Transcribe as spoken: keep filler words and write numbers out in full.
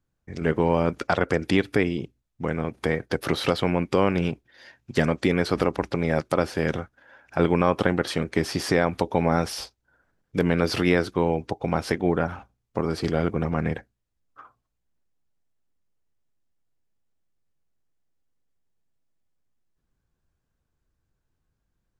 luego a- arrepentirte y bueno, te, te frustras un montón y ya no tienes otra oportunidad para hacer alguna otra inversión que sí sea un poco más de menos riesgo, un poco más segura, por decirlo de alguna manera.